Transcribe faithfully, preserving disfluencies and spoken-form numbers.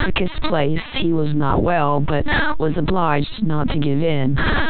took his place. He was not well, but was obliged not to give in.